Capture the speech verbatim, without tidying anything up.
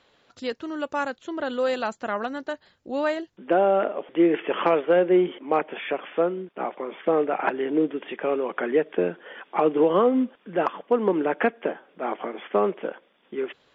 اقلیتونو لپاره څومره لویه لاسته راوړنه ده وویل. دا ډېر افتخار ځای دی ماته شخصا د افغانستان د اهل نود سیکانو اقلیت او دوهم د خپل مملکت ته د افغانستان ته یو